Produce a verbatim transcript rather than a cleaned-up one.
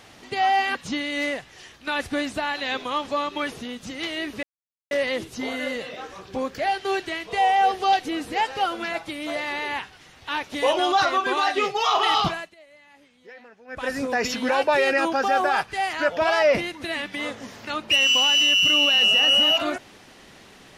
Nós com os alemão vamos se divertir. Porque no Dendê eu vou dizer como é que é. Aqui vamos não lá, vamos invadir o morro! E aí, mano, vamos representar e segurar o baiano, hein, rapaziada? Prepara aí! Não tem mole pro exército.